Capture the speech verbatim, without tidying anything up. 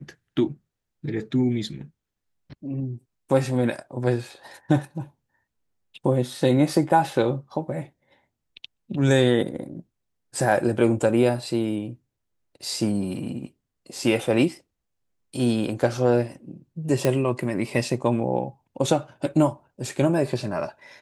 Tú, eres tú mismo. Mm, Pues mira, pues, pues en ese caso, joder, le, o sea, le preguntaría si, si, si es feliz y en caso de, de serlo que me dijese como, o sea, no, es que no me dijese nada.